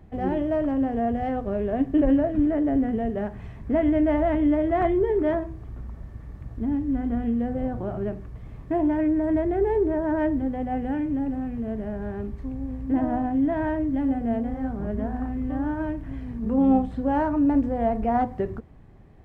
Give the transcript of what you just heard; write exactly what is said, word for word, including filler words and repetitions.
La la la la la la la la la la la la la la la la la la la la la la la la. Bonsoir, mademoiselle Agathe.